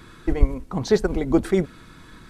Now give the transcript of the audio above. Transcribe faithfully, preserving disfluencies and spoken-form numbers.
giving consistently good feedback.